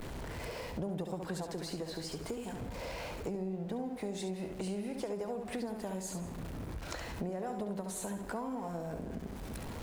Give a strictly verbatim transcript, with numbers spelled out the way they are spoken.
donc de représenter aussi la société. Hein. Et donc j'ai vu, j'ai vu qu'il y avait des rôles plus intéressants. Mais alors donc dans cinq ans, euh,